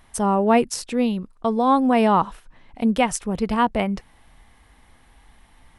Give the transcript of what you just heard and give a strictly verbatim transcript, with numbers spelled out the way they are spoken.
saw a white stream a long way off and guessed what had happened.